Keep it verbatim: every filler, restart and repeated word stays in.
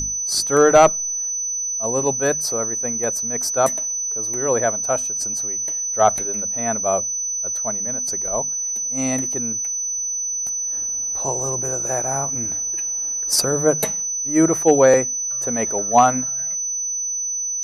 stir it up a little bit so everything gets mixed up, because we really haven't touched it since we dropped it in the pan about uh, twenty minutes ago. And you can pull a little bit of that out and serve it. Beautiful way to make a one